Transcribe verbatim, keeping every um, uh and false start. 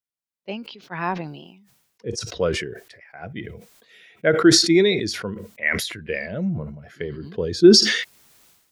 Thank you for having me. It's a pleasure to have you. Now, Christina is from Amsterdam, one of my favorite places.